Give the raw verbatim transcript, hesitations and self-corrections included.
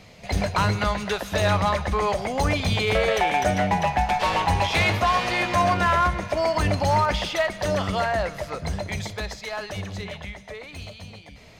Un homme de fer un peu rouillé. J'ai vendu mon âme pour une brochette de rêve, une spécialité du pays.